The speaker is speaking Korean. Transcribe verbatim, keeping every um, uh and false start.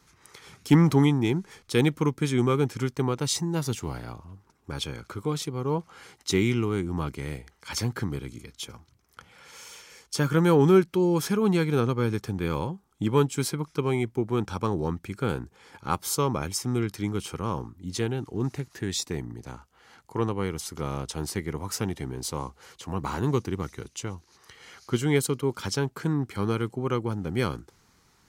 김동희님, 제니퍼 로페즈 음악은 들을 때마다 신나서 좋아요. 맞아요. 그것이 바로 제일로의 음악의 가장 큰 매력이겠죠. 자, 그러면 오늘 또 새로운 이야기를 나눠봐야 될 텐데요. 이번 주 새벽다방이 뽑은 다방 원픽은 앞서 말씀을 드린 것처럼 이제는 온택트 시대입니다. 코로나 바이러스가 전 세계로 확산이 되면서 정말 많은 것들이 바뀌었죠. 그 중에서도 가장 큰 변화를 꼽으라고 한다면